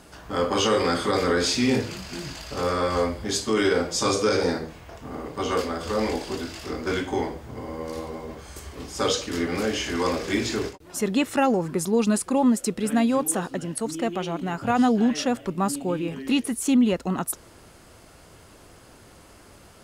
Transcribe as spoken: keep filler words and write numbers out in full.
Пожарная охрана России. История создания пожарной охраны уходит далеко в царские времена, еще Ивана Третьего. Сергей Фролов без ложной скромности признается, одинцовская пожарная охрана лучшая в Подмосковье. тридцать семь лет он отслужил.